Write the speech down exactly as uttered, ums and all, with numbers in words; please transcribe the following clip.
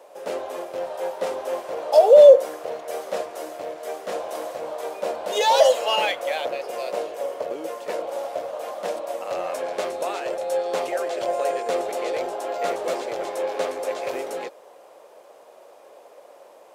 Oh! Yes! Oh my God, that's clutch. Move to. Um, but Gary just played it in the beginning, and it wasn't even. They couldn't even get.